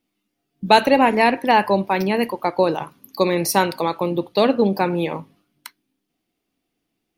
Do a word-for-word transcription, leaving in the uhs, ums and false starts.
Va treballar per a la companyia de Coca-Cola, començant com a conductor d'un camió.